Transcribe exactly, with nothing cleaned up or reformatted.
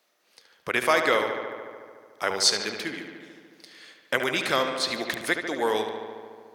But if I go, I will send him to you. And when he comes, he will convict the world